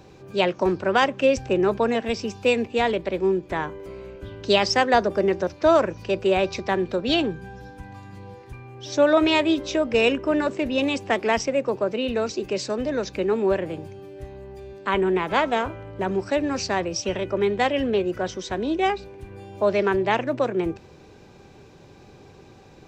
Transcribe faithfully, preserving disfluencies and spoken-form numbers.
y al comprobar que éste no pone resistencia le pregunta: ¿qué has hablado con el doctor? ¿Qué te ha hecho tanto bien? Solo me ha dicho que él conoce bien esta clase de cocodrilos y que son de los que no muerden. Anonadada, la mujer no sabe si recomendar el médico a sus amigas o demandarlo por mentir.